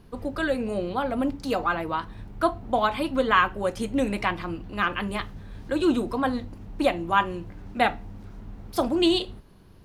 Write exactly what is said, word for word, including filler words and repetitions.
แล้วกูก็เลยงงว่าแล้วมันเกี่ยวอะไรวะก็บอสให้เวลากูอาทิตย์หนึ่งในการทำงานอันเนี้ยแล้วอยู่ๆก็มันเปลี่ยนวันแบบส่งพรุ่งนี้